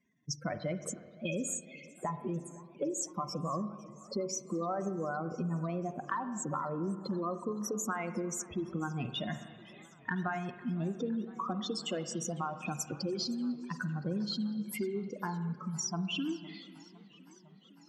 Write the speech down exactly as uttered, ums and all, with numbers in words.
this project is that it is possible to explore the world in a way that adds value to local societies, people and nature. And by making conscious choices about transportation, accommodation, food and consumption,